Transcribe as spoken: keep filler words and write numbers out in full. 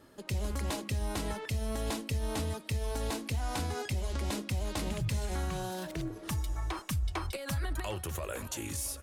Autofalanges.